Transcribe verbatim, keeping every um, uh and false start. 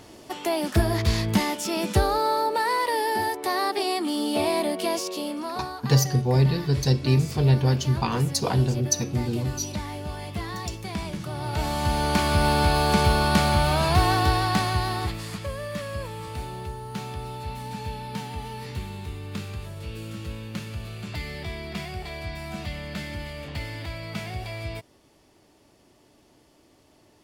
Das Gebäude wird seitdem von der Deutschen Bahn zu anderen Zwecken genutzt.